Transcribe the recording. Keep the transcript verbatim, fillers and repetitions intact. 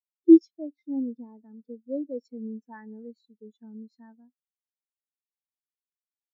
هیچ فکر نمی‌کردم که وی به چنین سرنوشتی دچار می‌شود.